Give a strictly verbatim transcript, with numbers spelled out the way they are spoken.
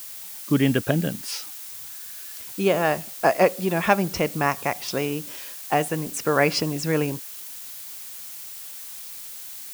good independence. Yeah, uh, you know, having Ted Mack actually as an inspiration is really important.